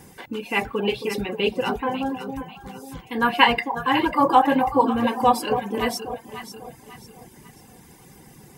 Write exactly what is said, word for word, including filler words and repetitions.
Nu ga ik gewoon lichtjes mijn beker afleggen. En dan ga ik eigenlijk ook altijd nog gewoon met mijn kwast over de rest.